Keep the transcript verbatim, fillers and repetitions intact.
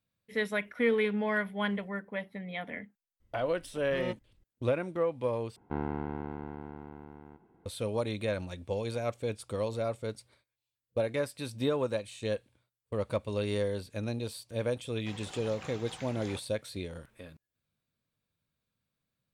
There's like clearly more of one to work with than the other. I would say let him grow both. So what do you get him? Like boys' outfits, girls' outfits? But I guess just deal with that shit for a couple of years, and then just eventually you just judge, okay, which one are you sexier in?